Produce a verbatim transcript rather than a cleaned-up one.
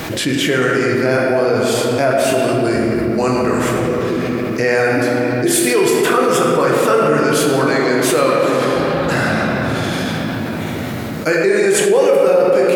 to charity. That was absolutely wonderful. And it steals tons of my thunder this morning. And so it is one of the